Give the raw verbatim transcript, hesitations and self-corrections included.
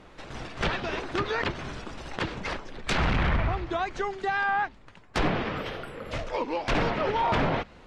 Hai bạn thương nhất, không đợi chung ra.